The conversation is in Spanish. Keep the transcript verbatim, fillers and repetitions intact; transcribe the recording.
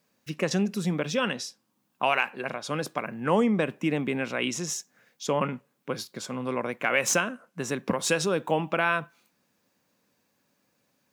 diversificación de tus inversiones. Ahora, las razones para no invertir en bienes raíces son, pues, que son un dolor de cabeza, desde el proceso de compra,